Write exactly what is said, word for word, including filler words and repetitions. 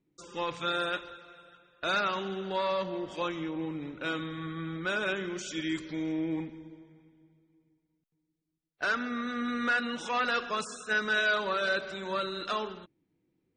اصطفى الله خير أم ما يشركون أمن خلق السماوات والأرض